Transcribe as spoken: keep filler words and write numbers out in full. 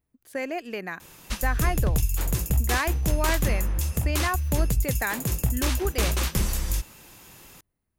ᱥᱮᱞᱮᱫ ᱞᱮᱱᱟ, ᱡᱟᱦᱟᱸᱭ ᱫᱚ ᱜᱟᱭᱠᱳᱣᱟᱲ ᱨᱮᱱ ᱥᱮᱱᱟ ᱯᱷᱟᱹᱫᱽ ᱪᱮᱛᱟᱱ ᱞᱩᱜᱩᱫ ᱮ